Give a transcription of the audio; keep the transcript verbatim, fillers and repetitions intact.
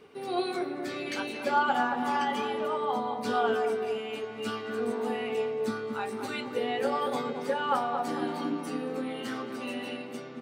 I thought I had it all, but I gave it away. I quit that old job.